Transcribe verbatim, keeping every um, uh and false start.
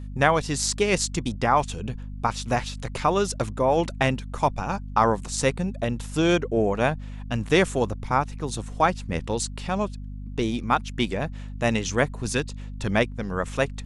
Now it is scarce to be doubted but that the colours of gold and copper are of the second and third order, and therefore the particles of white metals cannot be much bigger than is requisite to make them reflect